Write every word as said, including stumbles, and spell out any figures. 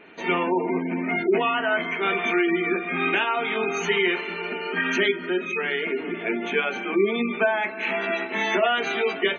So, what a country, now you'll see it. Take the train and just lean back, 'cause you'll get